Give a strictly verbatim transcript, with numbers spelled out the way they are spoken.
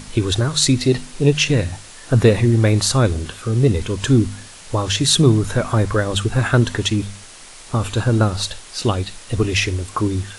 He was now seated in a chair, and there he remained silent for a minute or two, while she smoothed her eyebrows with her handkerchief, after her last slight ebullition of grief.